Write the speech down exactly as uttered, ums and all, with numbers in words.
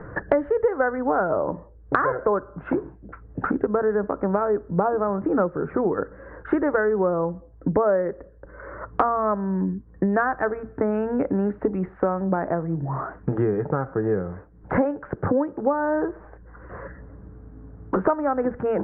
And she did very well. Okay. I thought she she did better than fucking Bobby, Bobby Valentino for sure. She did very well, but um, not everything needs to be sung by everyone. Yeah, it's not for you. Tank's point was, some of y'all niggas can't